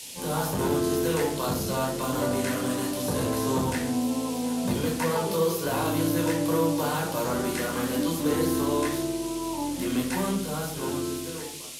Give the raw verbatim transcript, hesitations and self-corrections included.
Las noches debo pasar para olvidarme de tu sexo. Dime cuántos labios debo probar para olvidarme de tus besos. Dime cuántas noches.